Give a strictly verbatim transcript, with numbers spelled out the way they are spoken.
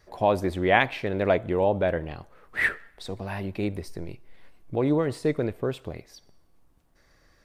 caused this reaction, and they're like, you're all better now. Whew, I'm so glad you gave this to me. Well, you weren't sick in the first place.